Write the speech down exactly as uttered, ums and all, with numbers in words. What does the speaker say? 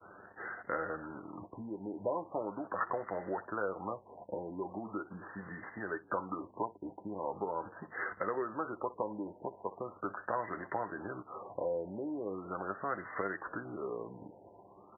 Euh, puis, mais dans son dos, par contre, on voit clairement un logo de I C D C avec Thunderstruck écrit en bas en petit. Malheureusement, j'ai pas de Thunderstruck, c'est sorti un petit peu plus tard, je l'ai pas en vinyle. Euh, mais euh, j'aimerais ça aller vous faire écouter. Euh,